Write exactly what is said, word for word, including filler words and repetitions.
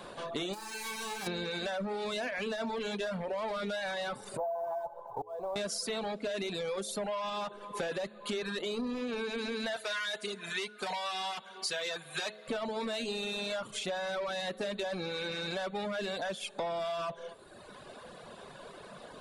إنه يعلم الجهر وما يخفى ونيسرك للعسرى فذكر إن نفعت الذكرى سيذكر من يخشى ويتجنبها الأشقى